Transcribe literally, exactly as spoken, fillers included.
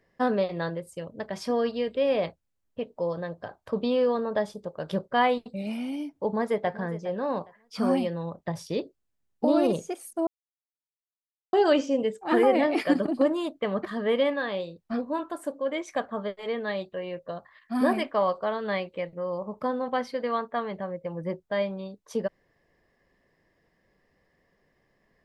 ラーメンなんですよ。なんか醤油で、結構なんかトビウオの出汁とか魚介えー、を混ぜた感じの醤はい。油の出汁美味に、しそう。すごい美味しいんです。これはい。なんかどこに行っても食べれない、もうあ、ほんとそこでしか食べれないというか、なぜはい。かわからないけど、他の場所でワンタン麺食べても絶対に違う。